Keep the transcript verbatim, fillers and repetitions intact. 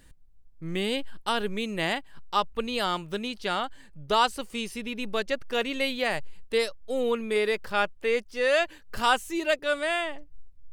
में हर म्हीनै अपनी आमदनी चा दस फीसदी दी बचत करी लेई ऐ ते हून मेरे खाते च खासी रकम ऐ।